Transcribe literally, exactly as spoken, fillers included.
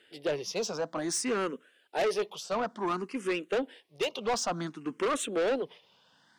das licenças é para esse ano. A execução é para o ano que vem. Então, dentro do orçamento do próximo ano,